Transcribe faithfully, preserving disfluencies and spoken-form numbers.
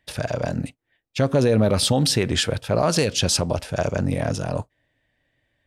felvenni. Csak azért, mert a szomszéd is vett fel, azért se szabad felvenni jelzálog.